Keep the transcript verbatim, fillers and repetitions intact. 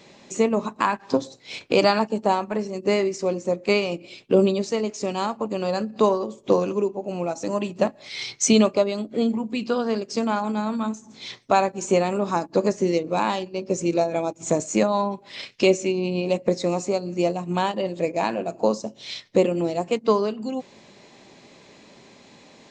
los actos eran las que estaban presentes, de visualizar que los niños seleccionados, porque no eran todos, todo el grupo como lo hacen ahorita, sino que habían un grupito seleccionado nada más para que hicieran los actos, que si del baile, que si la dramatización, que si la expresión hacia el Día de las Madres, el regalo, la cosa, pero no era que todo el grupo